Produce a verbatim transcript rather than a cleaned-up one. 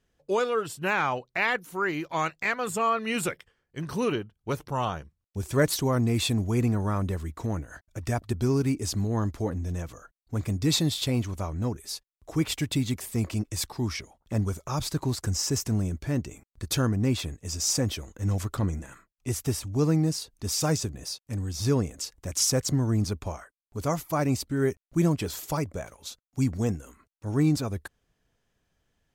Oilers Now, ad-free on Amazon Music, included with Prime. With threats to our nation waiting around every corner, adaptability is more important than ever. When conditions change without notice, quick strategic thinking is crucial. And with obstacles consistently impending, determination is essential in overcoming them. It's this willingness, decisiveness, and resilience that sets Marines apart. With our fighting spirit, we don't just fight battles, we win them. Marines are the...